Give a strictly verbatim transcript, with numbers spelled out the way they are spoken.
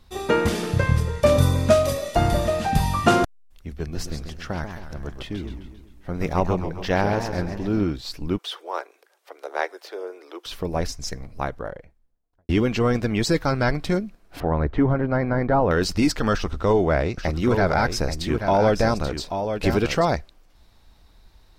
You've been listening to track number two from the album Jazz and Blues Loops one from the Magnatune Loops for Licensing library. Are you enjoying the music on Magnatune? For only two hundred ninety-nine dollars, these commercials could go away and you would have access to all our downloads. Give it a try.